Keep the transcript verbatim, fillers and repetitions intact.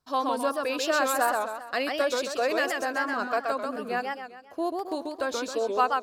हो म्हजो पेशा आसा आनी तो शिकयनासतना म्हाका तो भुरग्यांक खूब खूब तो शिकोवपाक